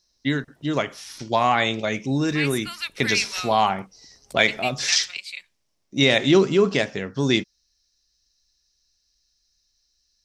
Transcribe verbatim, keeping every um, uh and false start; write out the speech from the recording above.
you're you're like flying, like literally can just fly. Like um, yeah, you'll you'll get there, believe me.